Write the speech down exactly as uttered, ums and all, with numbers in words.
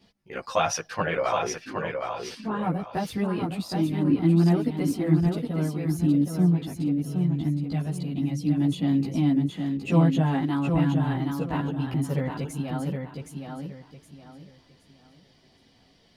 you know, classic tornado classic tornado alley. Wow, that, that's really wow, interesting. That's really and, and when I look at this year in particular, we've seen so much activity so much and devastating, as you mentioned, in Georgia and Alabama, and so that would be considered Dixie Alley.